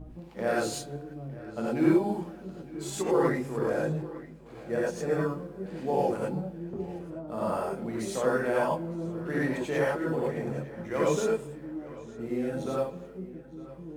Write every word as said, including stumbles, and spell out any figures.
as a new story thread gets interwoven. Uh, we started out the previous chapter looking at Joseph. He ends up